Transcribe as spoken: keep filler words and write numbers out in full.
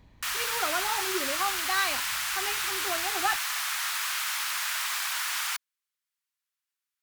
ไม่รู้หรอกว่าโลกมันอยู่ในห้องนี้ได้อะทำไมทำตัวอย่างนี้หรือว่า